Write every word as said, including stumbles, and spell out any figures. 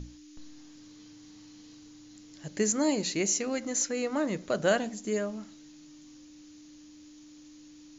А ты знаешь, я сегодня своей маме подарок сделала.